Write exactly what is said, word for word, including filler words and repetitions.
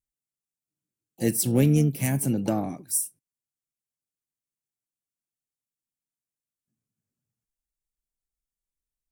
It's raining cats and dogs.